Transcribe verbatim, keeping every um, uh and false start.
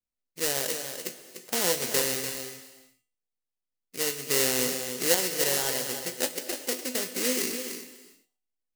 Yeah, it's kind of good. Yeah, you do. You always do a lot of it.